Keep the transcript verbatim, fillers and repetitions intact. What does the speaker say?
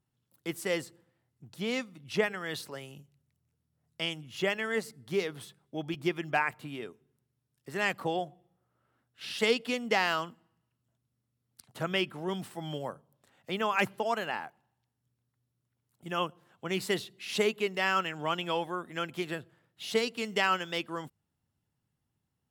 It says, give generously, and generous gifts will be given back to you. Isn't that cool? Shaken down to make room for more. And you know, I thought of that. You know, when he says shaken down and running over, you know, in the King James, shaken down and make room.